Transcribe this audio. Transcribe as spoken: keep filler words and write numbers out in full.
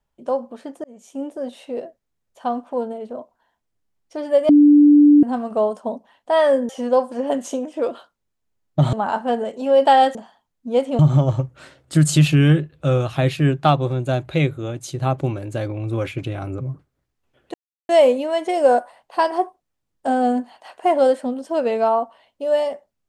都不是自己亲自去仓库那种，就是在电跟他们沟通，但其实都不是很清楚，挺麻烦的，因为大家也挺就其实呃，还是大部分在配合其他部门在工作，是这样子吗？对，因为这个他他嗯，他配合的程度特别高，因为